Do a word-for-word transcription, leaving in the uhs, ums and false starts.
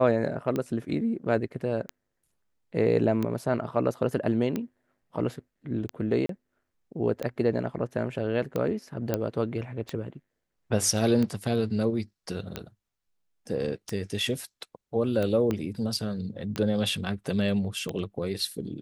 اه يعني اخلص اللي في ايدي بعد كده. إيه لما مثلا اخلص خلاص الالماني، اخلص الكليه واتاكد ان انا خلاص انا شغال كويس، هبدا بقى اتوجه لحاجات شبه دي. بس هل انت فعلا ناوي ت- ت- ت- تشفت، ولا لو لقيت مثلا الدنيا ماشية معاك تمام والشغل كويس في